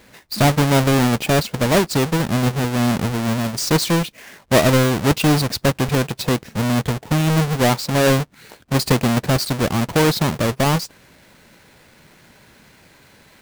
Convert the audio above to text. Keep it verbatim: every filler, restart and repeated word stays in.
stopping Mother in the chest with a lightsaber, ending her reign over the United Sisters, while other witches expected her to take the mantle of Queen. Rossalo was taken into custody on Coruscant by Voss.